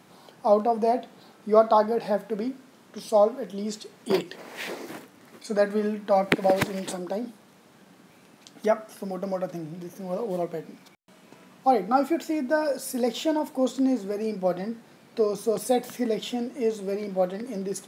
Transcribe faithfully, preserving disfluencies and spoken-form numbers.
Out of that, your target have to be to solve at least eight. So that we'll talk about in some time. Yep, so motor motor thing, this is overall pattern. Alright, now if you see, the selection of question is very important. So, so set selection is very important in this